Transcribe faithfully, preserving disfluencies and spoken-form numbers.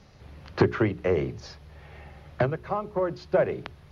to treat AIDS. And the Concord study